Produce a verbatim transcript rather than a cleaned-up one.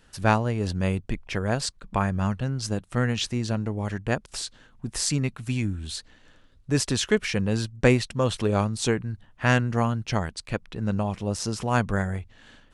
This valley is made picturesque by mountains that furnish these underwater depths with scenic views. This description is based mostly on certain hand-drawn charts kept in the Nautilus's library.